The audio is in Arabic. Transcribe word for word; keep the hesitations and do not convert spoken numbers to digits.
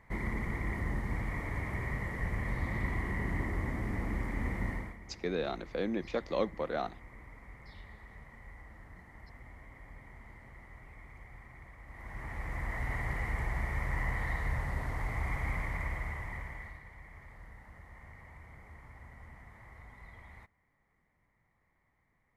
كده يعني فاهمني بشكل اكبر يعني.